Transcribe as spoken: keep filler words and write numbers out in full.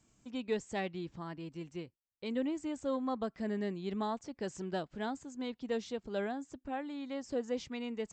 ilgi gösterdiği ifade edildi. Endonezya Savunma Bakanı'nın yirmi altı Kasım'da Fransız mevkidaşı Florence Parly ile sözleşmenin detaylarını